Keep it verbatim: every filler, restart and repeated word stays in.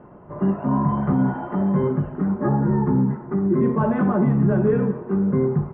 Ipanema, Rio de Janeiro.